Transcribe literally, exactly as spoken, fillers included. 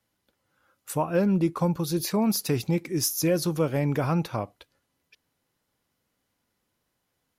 Vor allem die Kompositionstechnik ist sehr souverän gehandhabt.